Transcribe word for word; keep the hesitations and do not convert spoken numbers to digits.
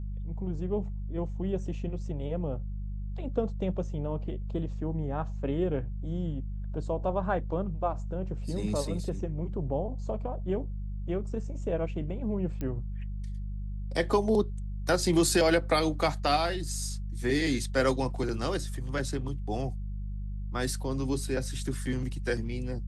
Inclusive, eu, eu fui assistir no cinema, tem tanto tempo assim não, aque- aquele filme A Freira, e o pessoal tava hypando bastante o filme, Sim, sim, falando que ia sim. ser muito bom, só que ó, eu, eu, de ser sincero, achei bem ruim o filme. É como, assim, você olha para o cartaz, vê, espera alguma coisa. Não, esse filme vai ser muito bom. Mas quando você assiste o filme que termina